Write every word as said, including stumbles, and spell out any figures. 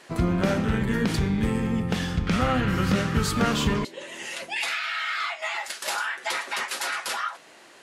Never good to me. Mine was like a smashing.